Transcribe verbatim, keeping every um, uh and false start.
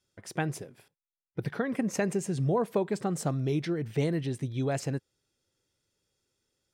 expensive. But the current consensus is more focused on some major advantages the U S and its